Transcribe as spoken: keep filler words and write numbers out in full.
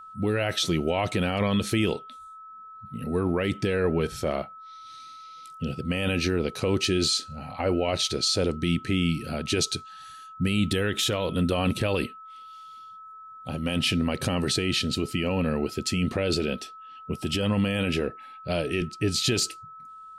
we're actually walking out on the field. You know, we're right there with, uh, you know, the manager, the coaches. Uh, I watched a set of B P, uh, just me, Derek Shelton, and Don Kelly. I mentioned my conversations with the owner, with the team president, with the general manager. Uh, it, it's just